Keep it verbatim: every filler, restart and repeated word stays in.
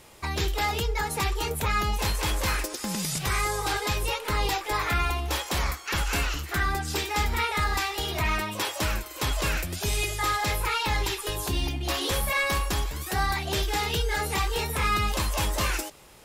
一个运动小天才，看我们健康又可爱，好吃的快到碗里来，吃饱了才有力气去比赛，做一个运动小天才。